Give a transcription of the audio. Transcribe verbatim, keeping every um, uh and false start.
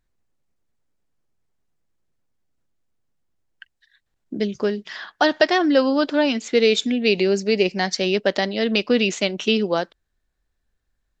बिल्कुल। और पता है हम लोगों को थोड़ा इंस्पिरेशनल वीडियोस भी देखना चाहिए, पता नहीं और मेरे को रिसेंटली हुआ।